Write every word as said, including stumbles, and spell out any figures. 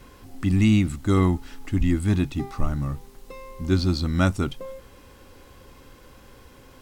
believe go to the Avidity primer. This is a method